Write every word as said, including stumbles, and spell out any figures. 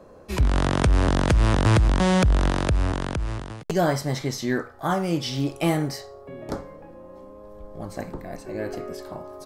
Hey guys, Smashcast here, I'm A G, and... One second guys, I gotta take this call.